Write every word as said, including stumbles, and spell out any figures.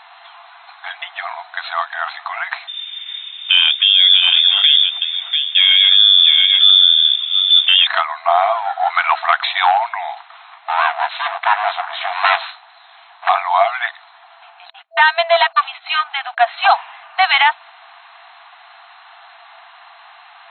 El niño que se va a quedar sin colegio. Y escalonado, o menos fracción, o, o algo así, una solución más valuable. Dictamen de la Comisión de Educación. Deberás